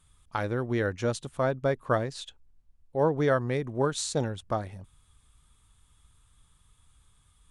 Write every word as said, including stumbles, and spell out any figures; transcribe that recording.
Either we are justified by Christ, or we are made worse sinners by him.